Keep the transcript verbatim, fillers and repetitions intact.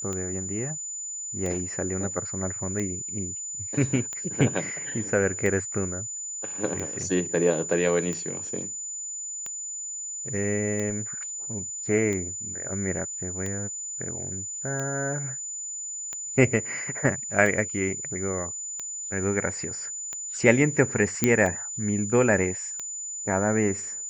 de hoy en día y ahí sale una persona al fondo y, y, y saber que eres tú, ¿no? Sí, sí. Sí, estaría, estaría buenísimo, sí. Em, ok, ah, mira, te voy a preguntar. Hay aquí algo, algo gracioso. Si alguien te ofreciera mil dólares cada vez